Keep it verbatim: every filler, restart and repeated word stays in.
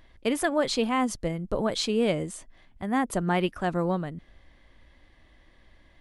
It isn't what she has been, but what she is, and that's a mighty clever woman.